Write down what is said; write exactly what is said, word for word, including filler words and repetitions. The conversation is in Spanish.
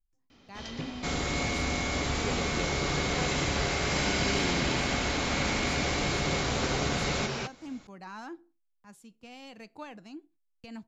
Temporada, así que recuerden que nos